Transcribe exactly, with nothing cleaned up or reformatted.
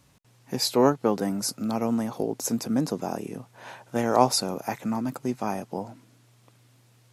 Historic buildings not only hold sentimental value, they are also economically viable.